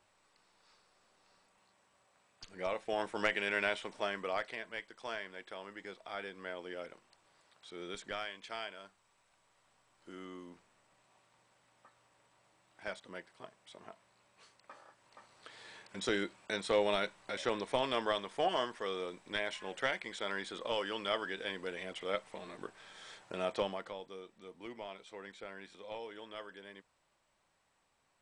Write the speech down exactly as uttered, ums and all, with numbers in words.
I got a form for making an international claim, but I can't make the claim, they tell me, because I didn't mail the item. So this guy in China who has to make the claim somehow. And so, you, and so when I, I show him the phone number on the form for the National Tracking Center, he says, oh, you'll never get anybody to answer that phone number. And I told him I called the, the Blue Bonnet Sorting Center, and he says, oh, you'll never get any.